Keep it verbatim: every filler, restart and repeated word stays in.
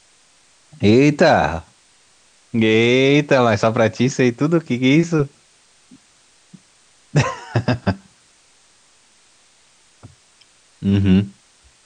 Eita! Eita, mas só pra ti sei tudo, o que que é isso? Uhum.